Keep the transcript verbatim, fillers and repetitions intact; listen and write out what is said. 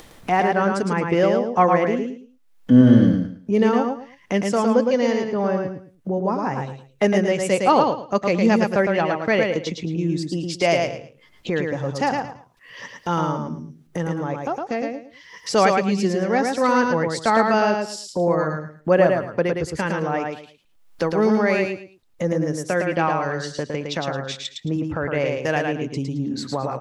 added onto my bill already, mm. you know? And, and so, so I'm looking at it going, well, why? And then, and then they, they say, say, oh, okay, okay you have a thirty dollars credit that you can use each day here at the hotel. Um, and, and I'm like, like okay. So, so I could use it in the restaurant or at Starbucks or whatever. But it was kind of like the room rate and then this thirty dollars that they charged me per day that I needed to use while I